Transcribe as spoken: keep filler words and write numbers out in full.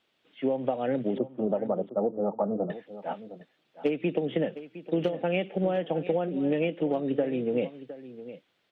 지원 방안을 모두 중단을 말했다고 백악관은 전했습니다. 에이피통신은 두 정상의 통화에 정통한 익명의 두 관계자를 인용해